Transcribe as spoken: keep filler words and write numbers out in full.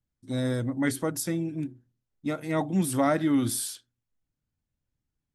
É, mas pode ser em, em, em alguns vários.